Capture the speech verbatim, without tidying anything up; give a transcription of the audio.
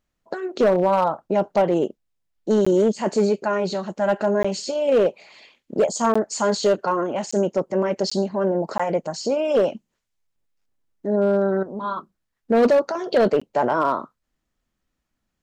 環境は、やっぱり、いい？ はち 時間以上働かないし、いや、3、さんしゅうかん休み取って毎年日本にも帰れたし、うーん、まあ、労働環境で言ったら、